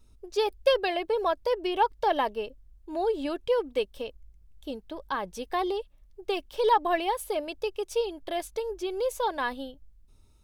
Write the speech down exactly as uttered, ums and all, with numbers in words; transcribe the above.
ଯେତେବେଳେ ବି ମତେ ବିରକ୍ତ ଲାଗେ, ମୁଁ ୟୁଟ୍ୟୁବ୍ ଦେଖେ । କିନ୍ତୁ ଆଜିକାଲି ଦେଖିଲା ଭଳିଆ ସେମିତି କିଛି ଇଣ୍ଟରେଷ୍ଟିଂ ଜିନିଷ ନାହିଁ ।